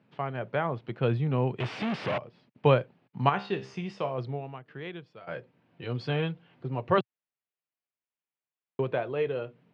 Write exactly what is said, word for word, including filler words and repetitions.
find that balance because, you know, it seesaws. But my shit seesaws more on my creative side. You know what I'm saying? Because my personal with that later